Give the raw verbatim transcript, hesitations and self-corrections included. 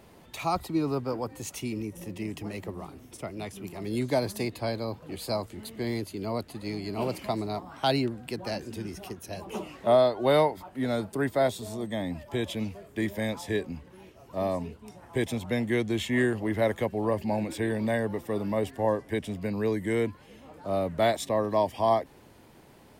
Talk to me a little bit what this team needs to do to make a run starting next week. I mean, you've got a state title yourself, your experience, you know what to do, you know what's coming up. How do you get that into these kids' heads? Uh, well, you know, the three facets of the game, pitching, defense, hitting. Um, pitching's been good this year. We've had a couple rough moments here and there, but for the most part, pitching's been really good. Uh, bat started off hot.